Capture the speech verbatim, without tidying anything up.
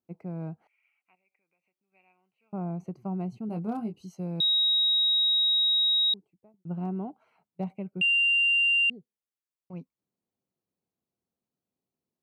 Avec, heu, avec, heu, bah, cette nouvelle aventure, heu, cette formation d'abord et puis ce où tu passes vraiment vers quelque oui.